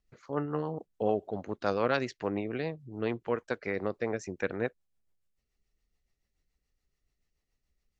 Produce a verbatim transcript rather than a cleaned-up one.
teléfono o computadora disponible, no importa que no tengas internet.